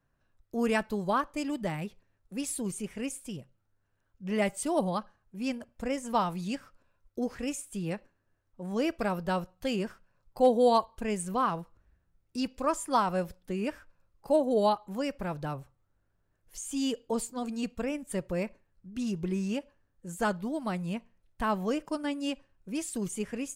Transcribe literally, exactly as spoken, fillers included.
урятувати людей в Ісусі Христі. Для цього Він призвав їх у Христі, виправдав тих, кого призвав, і прославив тих, кого виправдав. Всі основні принципи Біблії задумані та виконані в Ісусі Христі.